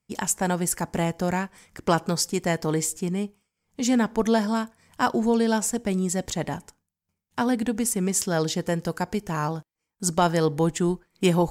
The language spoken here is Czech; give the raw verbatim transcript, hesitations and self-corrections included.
a stanoviska prétora k platnosti této listiny, žena podlehla a uvolila se peníze předat. Ale kdo by si myslel, že tento kapitál zbavil Bodžu jeho